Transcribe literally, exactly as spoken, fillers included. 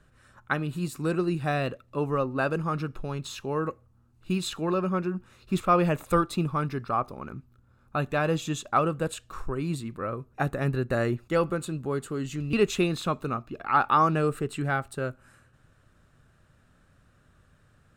I mean, he's literally had over eleven hundred points scored. He's scored eleven hundred. He's probably had thirteen hundred dropped on him. Like, that is just out of, that's crazy, bro. At the end of the day, Gayle Benson Boy Toys, you need to change something up. I, I don't know if it's you have to